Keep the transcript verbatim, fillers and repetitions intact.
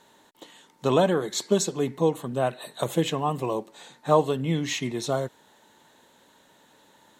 The letter, explicitly pulled from that official envelope, held the news she desired.